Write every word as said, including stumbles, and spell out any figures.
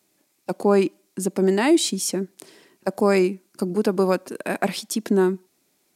такой запоминающийся, такой как будто бы вот архетипно